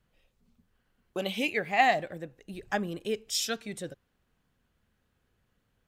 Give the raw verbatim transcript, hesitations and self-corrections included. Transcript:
when it hit your head, or the, I mean, it shook you to the